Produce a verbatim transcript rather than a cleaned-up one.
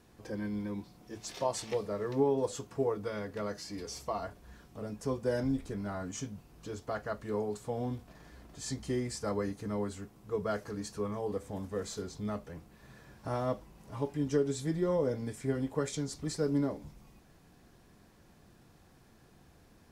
And um, it's possible that it will support the Galaxy S five, but until then you can uh, you should just back up your old phone just in case. That way you can always re go back at least to an older phone versus nothing. uh, I hope you enjoyed this video, and if you have any questions, please let me know.